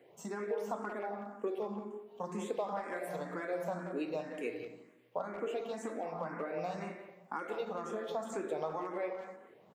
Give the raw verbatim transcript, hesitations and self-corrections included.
শ্রীরামপুর ছাপাখানা প্রথম প্রতিষ্ঠিত হয় অ্যান্সার কয়ের অ্যান্সার উইদান কে। পরের প্রশ্ন কি আছে ওয়ান পয়েন্ট ওয়ান নাইন আধুনিক রসায়ন শাস্ত্রের জনক বলা হয়